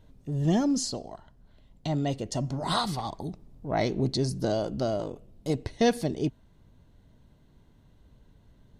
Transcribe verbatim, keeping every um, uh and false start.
them soar and make it to Bravo, right, which is the the epiphany